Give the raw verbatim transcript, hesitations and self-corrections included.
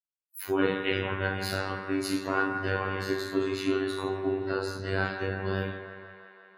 Fue el organizador principal de varias exposiciones conjuntas de arte moderno.